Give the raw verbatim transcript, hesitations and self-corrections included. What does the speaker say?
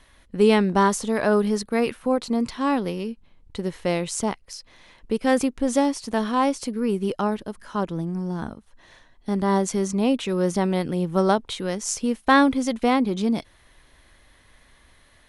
The ambassador owed his great fortune entirely to the fair sex, because he possessed to the highest degree the art of coddling love, and as his nature was eminently voluptuous, he found his advantage in it.